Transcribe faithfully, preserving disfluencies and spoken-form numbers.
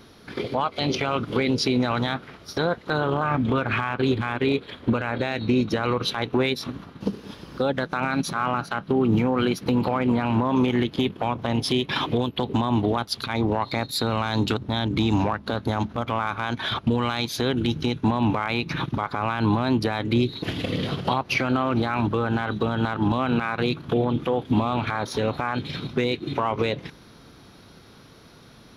Potential green sinyalnya setelah berhari-hari berada di jalur sideways. Kedatangan salah satu new listing coin yang memiliki potensi untuk membuat skyrocket selanjutnya di market yang perlahan mulai sedikit membaik, bakalan menjadi optional yang benar-benar menarik untuk menghasilkan big profit.